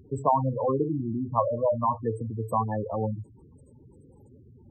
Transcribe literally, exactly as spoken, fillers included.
The song has already been released, however, I've not listened to the song. I, I want to